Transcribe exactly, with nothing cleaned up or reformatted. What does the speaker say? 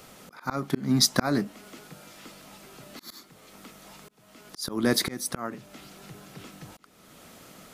how to install it. So let's get started.